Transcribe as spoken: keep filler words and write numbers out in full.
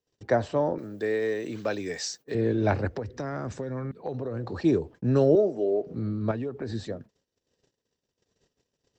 caso de invalidez. Eh, las respuestas fueron hombros encogidos. No hubo mayor precisión.